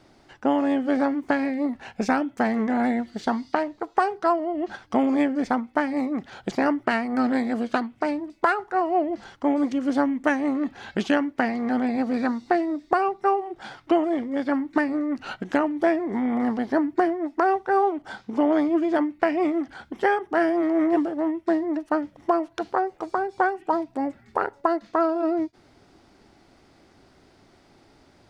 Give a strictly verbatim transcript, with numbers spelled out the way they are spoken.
Going in for champagne, champagne, going in for champagne, banco. Going in for champagne, champagne, going in for champagne, banco. Going to give you champagne, champagne, going in for champagne, banco. Going in for champagne, champagne, for champagne, banco. Going in for champagne, champagne, for champagne, banco, banco, banco, banco, banco, banco.